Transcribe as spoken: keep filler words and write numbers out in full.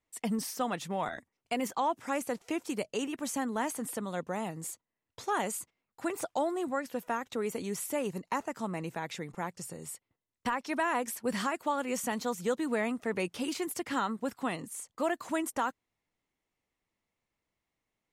and so much more. And is all priced at fifty to eighty percent less than similar brands. Plus, Quince only works with factories that use safe and ethical manufacturing practices. Pack your bags with high-quality essentials you'll be wearing for vacations to come with Quince. Go to quince dot com.